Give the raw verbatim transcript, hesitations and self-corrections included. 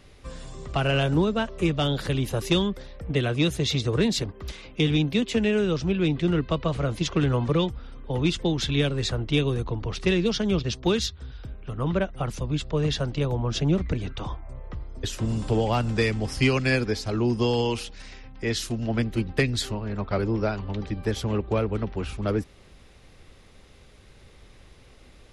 para la nueva evangelización de la diócesis de Ourense. El veintiocho de enero de dos mil veintiuno el Papa Francisco le nombró obispo auxiliar de Santiago de Compostela y dos años después lo nombra arzobispo de Santiago, Monseñor Prieto. Es un tobogán de emociones, de saludos, es un momento intenso, eh, no cabe duda, un momento intenso en el cual, bueno, pues una vez